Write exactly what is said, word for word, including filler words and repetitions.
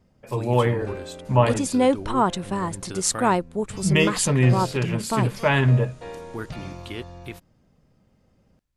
a lawyer might. It is no part of us to describe what was a massive problem in the fight. Where can you get if